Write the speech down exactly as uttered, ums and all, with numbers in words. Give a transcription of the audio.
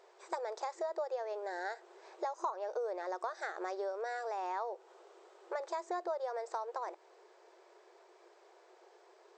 แต่มันแค่เสื้อตัวเดียวเองนะแล้วของอย่างอื่นนะเราก็หามาเยอะมากแล้วมันแค่เสื้อตัวเดียวมันซ้อมต่อ